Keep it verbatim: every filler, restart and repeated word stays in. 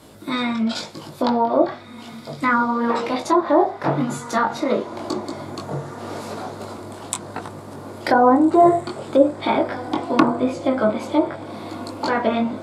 and four. Now we'll get our hook and start to loop. Go under this peg, or this peg or this peg, grab in